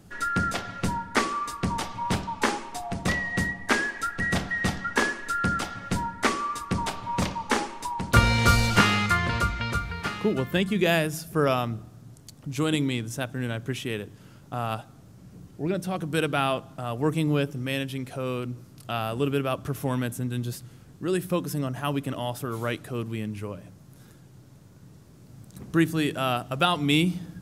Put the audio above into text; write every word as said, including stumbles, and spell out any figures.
Cool. Well, thank you guys for um, joining me this afternoon. I appreciate it. Uh, we're going to talk a bit about uh, working with and managing code, uh, a little bit about performance, and then just really focusing on how we can all sort of write code we enjoy. Briefly, uh, about me,